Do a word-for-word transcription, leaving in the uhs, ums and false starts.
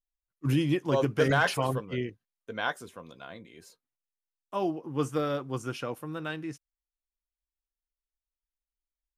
Did you get like well, the big the Max chunky... from the, the Max is from the nineties. Oh, was the was the show from the nineties?